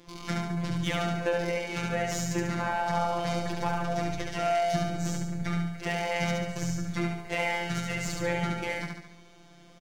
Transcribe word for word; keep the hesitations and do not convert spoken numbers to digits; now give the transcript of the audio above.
Yonder lay resting round, why won't you dance, dance, dance this reggae?